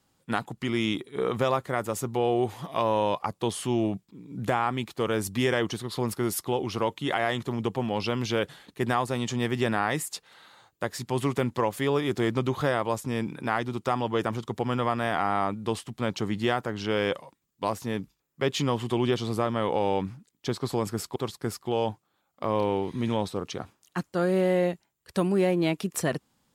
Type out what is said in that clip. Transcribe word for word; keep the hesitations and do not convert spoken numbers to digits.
nakúpili veľakrát za sebou a to sú dámy, ktoré zbierajú československé sklo už roky a ja im k tomu dopomôžem, že keď naozaj niečo nevedia nájsť, tak si pozrú ten profil, je to jednoduché a vlastne nájdu to tam, lebo je tam všetko pomenované a dostupné, čo vidia, takže vlastne väčšinou sú to ľudia, čo sa zaujímajú o československé sklotorské sklo minulého storočia. A to je, k tomu je aj nejaký cert